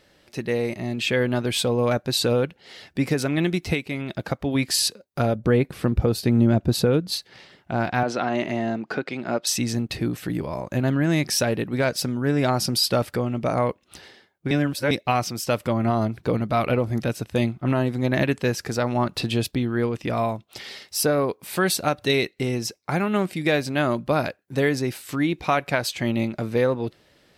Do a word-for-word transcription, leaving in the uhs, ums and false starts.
today and share another solo episode because I'm going to be taking a couple weeks uh, break from posting new episodes uh, as I am cooking up season two for you all. And I'm really excited. We got some really awesome stuff going about. We got really awesome stuff going on, going about. I don't think that's a thing. I'm not even going to edit this because I want to just be real with y'all. So first update is, I don't know if you guys know, but there is a free podcast training available